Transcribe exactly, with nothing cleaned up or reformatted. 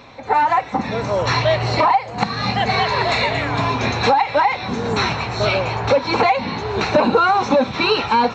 Product? What? What? What? What'd you say? The hooves, the feet. Uh,